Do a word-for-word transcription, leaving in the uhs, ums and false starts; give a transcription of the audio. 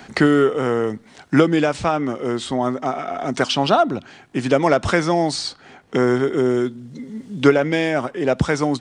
que euh, l'homme et la femme euh, sont in interchangeables. Évidemment, la présence euh, euh, de la mère et la présence